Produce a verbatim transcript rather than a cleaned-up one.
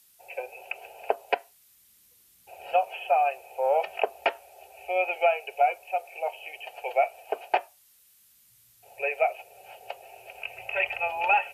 Not signed for. Further roundabout, temporary lost due to cover. I believe that's taken a left.